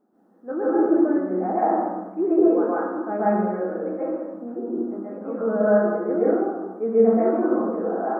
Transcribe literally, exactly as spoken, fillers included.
Number sequence is S, P one, five zero six, P, and the equal zero is the second module.